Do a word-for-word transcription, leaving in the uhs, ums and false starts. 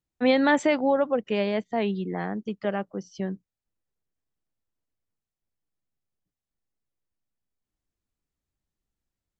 A mí es más seguro porque ella está vigilante y toda la cuestión.